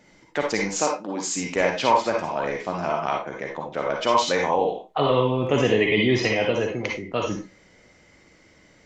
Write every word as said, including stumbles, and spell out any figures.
急症室護士嘅 Josh 咧，同我哋分享下佢嘅工作嘅。Josh 你好 ，Hello， 多謝你哋嘅邀請啊，多謝 Timothy，多謝。